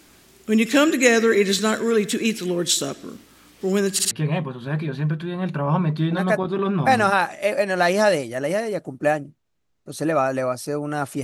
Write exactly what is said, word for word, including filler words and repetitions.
When you come together, it is not really to eat the Lord's Supper. For when it's... ¿Quién es? Pues tú sabes que yo siempre estoy en el trabajo metido y no me acuerdo los nombres. Bueno, ajá, eh, bueno, la hija de ella, la hija de ella cumpleaños. Entonces le va, le va a hacer una fiesta.